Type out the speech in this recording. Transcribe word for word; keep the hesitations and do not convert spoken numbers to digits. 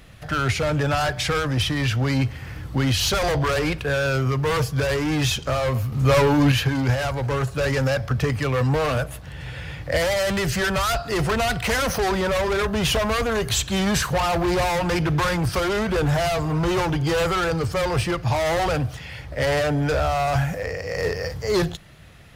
After Sunday night services, we we celebrate uh, the birthdays of those who have a birthday in that particular month. And if you're not, if we're not careful, you know, there'll be some other excuse why we all need to bring food and have a meal together in the fellowship hall, and and uh, it.